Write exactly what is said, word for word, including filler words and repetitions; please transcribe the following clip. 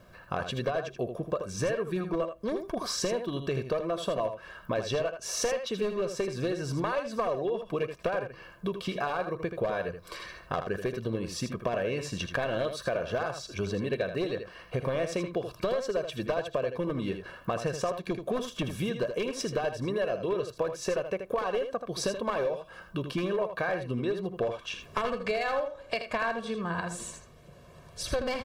A atividade ocupa zero vírgula um por cento do território nacional, mas gera sete vírgula seis vezes mais valor por hectare do que a agropecuária. A prefeita do município paraense de Canaã dos Carajás, Josemira Gadelha, reconhece a importância da atividade para a economia, mas ressalta que o custo de vida em cidades mineradoras pode ser até quarenta por cento maior do que em locais do mesmo porte. Aluguel é caro demais. Supermercado